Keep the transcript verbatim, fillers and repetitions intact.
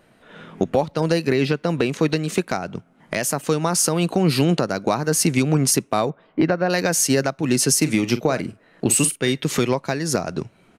O portão da igreja também foi danificado. Essa foi uma ação em conjunta da Guarda Civil Municipal e da Delegacia da Polícia Civil de Coari. O suspeito foi localizado.